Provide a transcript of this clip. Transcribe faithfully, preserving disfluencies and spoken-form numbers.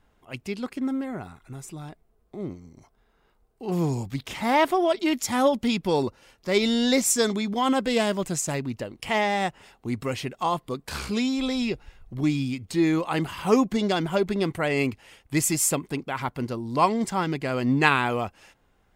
I did look in the mirror and I was like, oh, oh, be careful what you tell people. They listen. We want to be able to say we don't care. We brush it off, but clearly we do. I'm hoping, I'm hoping and praying this is something that happened a long time ago and now